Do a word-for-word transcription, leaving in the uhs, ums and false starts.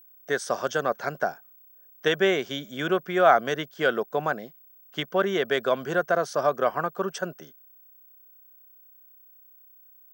ଏତେ ସହଜ ନଥାନ୍ତା, ତେବେ ଏହି ୟୁରୋପୀୟ ଆମେରିକୀୟ ଲୋକମାନେ କିପରି ଏବେ ଗମ୍ଭୀରତାର ସହ ଗ୍ରହଣ କରୁଛନ୍ତି?